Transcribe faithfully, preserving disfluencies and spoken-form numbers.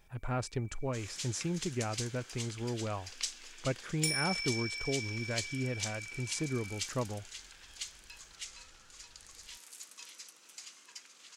I passed him twice and seemed to gather that things were well, but Crean afterwards told me that he had had considerable trouble.